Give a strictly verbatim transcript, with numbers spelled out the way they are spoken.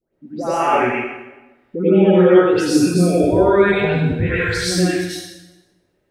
anxiety, the more nervousness, the more worry and embarrassment.